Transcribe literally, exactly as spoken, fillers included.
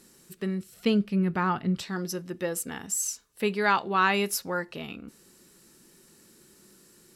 you've been thinking about in terms of the business. Figure out why it's working.